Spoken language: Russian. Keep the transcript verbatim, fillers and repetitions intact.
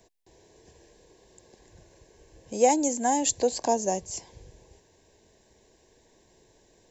я не знаю что сказать